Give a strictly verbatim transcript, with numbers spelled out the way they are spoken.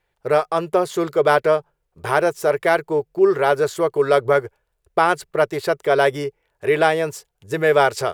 र अन्तःशुल्कबाट भारत सरकारको कुल राजस्वको लगभग पाँच प्रतिशतका लागि रिलायन्स जिम्मेवार छ।